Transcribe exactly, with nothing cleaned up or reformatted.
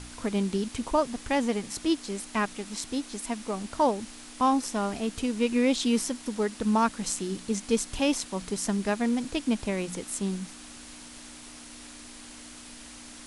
Awkward indeed to quote the president's speeches after the speeches have grown cold. Also, a too vigorous use of the word democracy is distasteful to some government dignitaries, it seems.